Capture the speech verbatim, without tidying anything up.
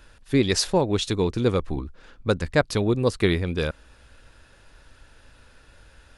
Phileas Fogg wished to go to Liverpool, but the captain would not carry him there.